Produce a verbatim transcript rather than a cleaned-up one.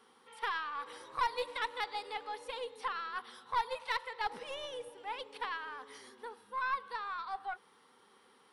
Holy Tata, the negotiator. Holy Tata, the peacemaker. The Father of our